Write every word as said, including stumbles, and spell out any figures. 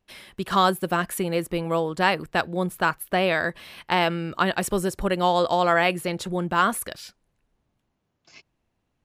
because the vaccine is being rolled out, that once that's there, um, I, I suppose it's putting all, all our eggs into one basket.